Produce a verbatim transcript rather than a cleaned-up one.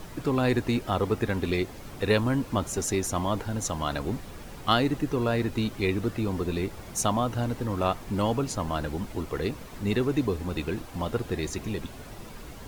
ആയിരത്തി തൊള്ളായിരത്തി അറുപത്തിരണ്ടിലെ രമൺ മഗ്സസെ സമാധാന സമ്മാനവും ആയിരത്തി തൊള്ളായിരത്തി എഴുപത്തിയൊമ്പതിലെ സമാധാനത്തിനുള്ള നോബൽ സമ്മാനവും ഉൾപ്പെടെ നിരവധി ബഹുമതികൾ മദർ തെരേസയ്ക്ക് ലഭിച്ചു.